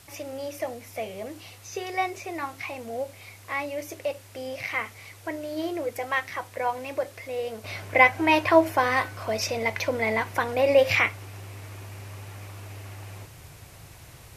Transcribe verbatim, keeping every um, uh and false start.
ชินนีส่งเสริมชื่อเล่นชื่อน้องไข่มุกอายุสิบเอ็ดปีค่ะวันนี้หนูจะมาขับร้องในบทเพลงรักแม่เท่าฟ้าขอเชิญรับชมและรับฟังได้เลยค่ะ